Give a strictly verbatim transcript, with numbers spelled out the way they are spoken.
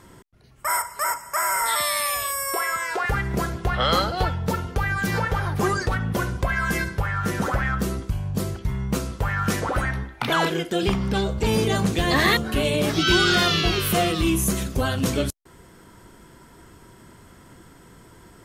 Bartolito era un gallo que vivía muy feliz cuando